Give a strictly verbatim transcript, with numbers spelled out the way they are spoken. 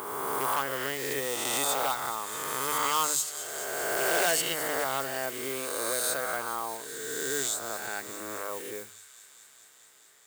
find a link to Jiu-Jitsu dot com. And to be honest, if you guys can't figure out how to navigate the website by now, there's nothing I can do to help you.